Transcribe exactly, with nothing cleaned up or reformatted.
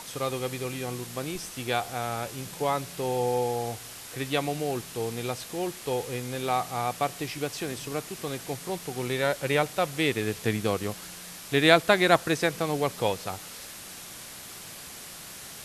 Assessorato Capitolino all'urbanistica, eh, in quanto crediamo molto nell'ascolto e nella partecipazione e soprattutto nel confronto con le realtà vere del territorio, le realtà che rappresentano qualcosa.